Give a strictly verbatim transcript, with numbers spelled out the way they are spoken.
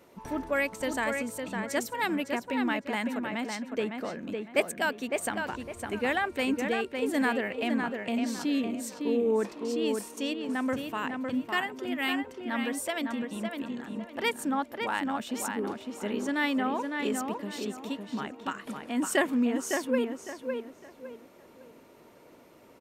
Footwork exercises. Just when I'm recapping my plan for the match, they call me. Let's go kick Sampa. The girl I'm playing today is another Emma, and she's good. She's seed number five and currently ranked number seventeen in Finland. But it's not why I know she's good. The reason I know is because she kicked my butt and served me a sweet.